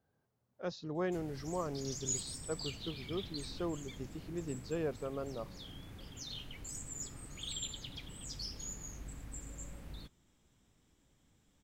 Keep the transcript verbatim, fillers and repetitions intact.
Aselway n unejmuɛ n yidles akked tugdut yessawel-d i tikli di Lezzayer Tamaneɣt.